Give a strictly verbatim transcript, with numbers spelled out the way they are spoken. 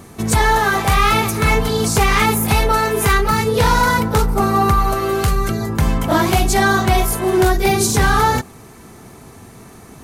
جادت همیشه از امام زمان یاد بکن، با حجابت اونو دلشاد